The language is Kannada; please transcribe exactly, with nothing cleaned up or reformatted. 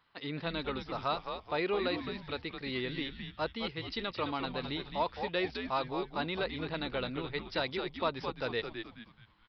ಇಂಧನಗಳು ಸಹ ಪೈರೋಲೈಸಿಸ್ ಪ್ರತಿಕ್ರಿಯೆಯಲ್ಲಿ ಅತಿ ಹೆಚ್ಚಿನ ಪ್ರಮಾಣದಲ್ಲಿ ಆಕ್ಸಿಡೈಸ್ಡ್ ಹಾಗೂ ಅನಿಲ ಇಂಧನಗಳನ್ನು ಹೆಚ್ಚಾಗಿ ಉತ್ಪಾದಿಸುತ್ತದೆ.